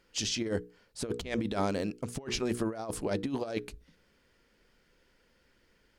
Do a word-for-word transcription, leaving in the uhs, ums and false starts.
Jashir, so it can be done. And unfortunately for Ralph, who I do like,